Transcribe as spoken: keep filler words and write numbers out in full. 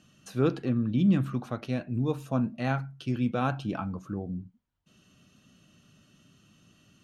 Es wird im Linienflugverkehr nur von Air Kiribati angeflogen.